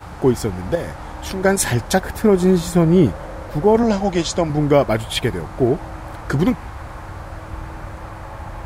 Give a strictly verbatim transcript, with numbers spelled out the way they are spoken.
고 있었는데 순간 살짝 흐트러진 시선이 국어를 하고 계시던 분과 마주치게 되었고 그분은